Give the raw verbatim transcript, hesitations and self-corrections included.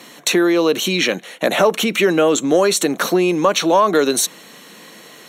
bacterial adhesion and help keep your nose moist and clean much longer than